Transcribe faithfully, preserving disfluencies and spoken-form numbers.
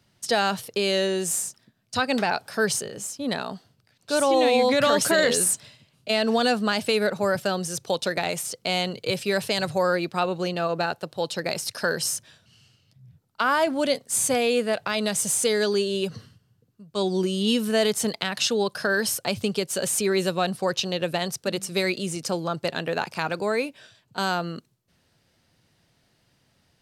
stuff is talking about curses, you know, good old, you know, your good curses. old curse. And one of my favorite horror films is Poltergeist. And if you're a fan of horror, you probably know about the Poltergeist curse. I wouldn't say that I necessarily believe that it's an actual curse. I think it's a series of unfortunate events, but it's very easy to lump it under that category. Um,